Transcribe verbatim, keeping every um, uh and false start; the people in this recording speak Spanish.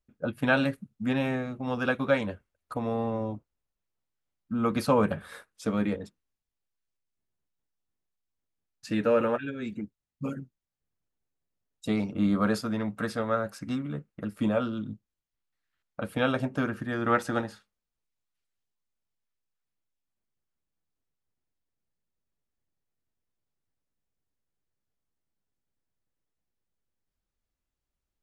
Al final es- viene como de la cocaína, como lo que sobra, se podría decir. Sí, todo lo malo y que... Bueno. Sí, y por eso tiene un precio más asequible y al final, al final la gente prefiere drogarse con eso.